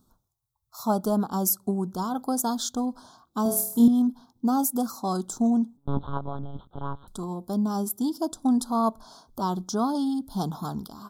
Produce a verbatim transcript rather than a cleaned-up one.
خادم از او درگذشت و از بیم نزد خاتون نتوانست رفت و به نزدیک طونتاب در جایی پنهان گشت.